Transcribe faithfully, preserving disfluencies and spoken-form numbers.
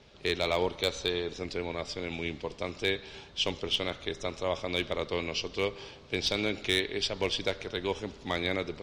Eh, la labor que hace el Centro de Inmunación es muy importante, son personas que están trabajando ahí para todos nosotros, pensando en que esas bolsitas que recogen mañana te